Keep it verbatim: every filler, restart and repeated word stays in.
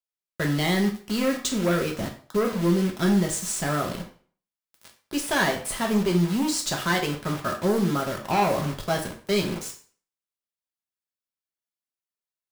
Fernand feared to worry that good woman unnecessarily. Besides, having been used to hiding from her own mother all unpleasant things,